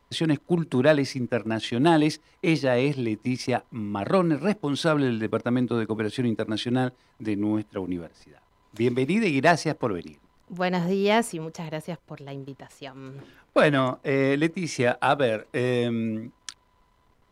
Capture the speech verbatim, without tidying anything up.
culturales internacionales. Ella es Leticia Marrone, responsable del Departamento de Cooperación Internacional de nuestra universidad. Bienvenida y gracias por venir. Buenos días y muchas gracias por la invitación. Bueno, eh, Leticia, a ver, eh,